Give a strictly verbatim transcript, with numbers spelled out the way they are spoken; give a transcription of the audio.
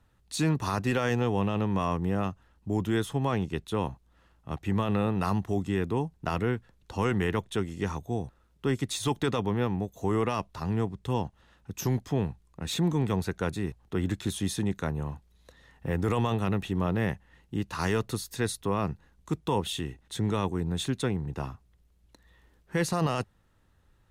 찐 바디라인을 원하는 마음이야 모두의 소망이겠죠. 아, 비만은 남 보기에도 나를 덜 매력적이게 하고 또 이렇게 지속되다 보면 뭐 고혈압, 당뇨부터 중풍, 심근경색까지 또 일으킬 수 있으니까요. 에, 늘어만 가는 비만에 이 다이어트 스트레스 또한 끝도 없이 증가하고 있는 실정입니다. 회사나